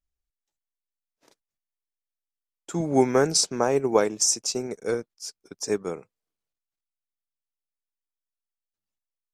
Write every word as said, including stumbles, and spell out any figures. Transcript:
Two women smile while sitting at a table.